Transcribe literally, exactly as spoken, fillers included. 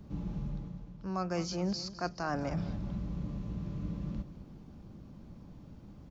магазин с котами